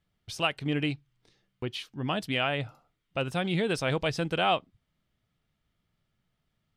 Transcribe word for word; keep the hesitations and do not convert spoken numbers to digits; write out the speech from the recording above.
Slack community, which reminds me, I by the time you hear this, I hope I sent it out.